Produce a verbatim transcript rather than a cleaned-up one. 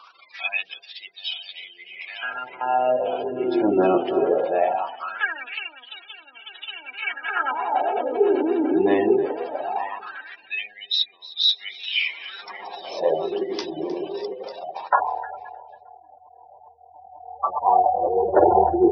Turn out to it there. And then there is your screech.